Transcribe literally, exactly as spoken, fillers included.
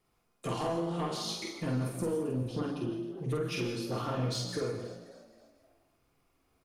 The hull husk and the full in plenty, virtue is the highest good.